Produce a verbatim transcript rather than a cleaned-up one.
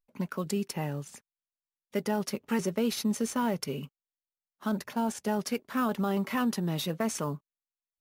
Technical details. The Deltic Preservation Society. Hunt-class Deltic-powered mine countermeasure vessel.